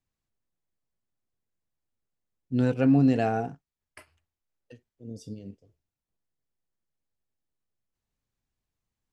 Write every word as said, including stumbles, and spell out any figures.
No es remunerada el conocimiento.